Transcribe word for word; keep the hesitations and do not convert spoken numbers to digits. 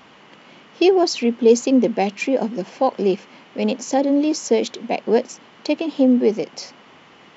he was replacing the battery of the forklift when IT suddenly surged backwards taking him with IT